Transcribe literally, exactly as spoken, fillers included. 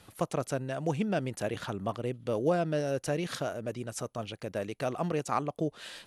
فترة مهمة من تاريخ المغرب وتاريخ مدينة طنجة كذلك. الأمر يتعلق